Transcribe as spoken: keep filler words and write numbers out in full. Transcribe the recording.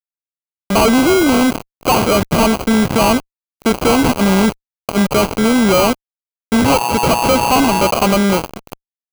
By using names such as Thompson John, the same news, and Jocelyn Yeo, we hope to capture some of the common myths.